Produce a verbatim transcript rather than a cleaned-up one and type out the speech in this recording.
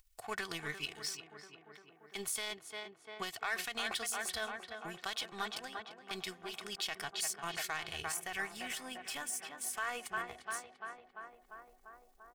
quarterly reviews. Instead, with our financial system, we budget monthly and do weekly checkups on Fridays that are usually just five minutes.